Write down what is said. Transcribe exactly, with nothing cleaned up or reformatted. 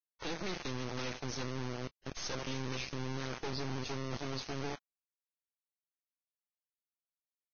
Everything in life is unknown, except the English miracles and the journals of this world.